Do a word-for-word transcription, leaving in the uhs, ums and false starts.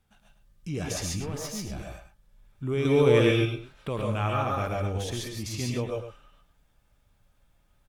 Y así lo hacía. Luego él tornaba a dar voces diciendo: